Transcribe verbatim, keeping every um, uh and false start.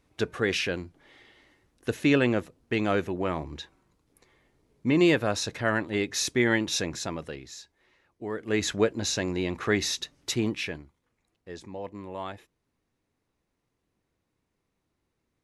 depression, the feeling of being overwhelmed. Many of us are currently experiencing some of these, or at least witnessing the increased tension as modern life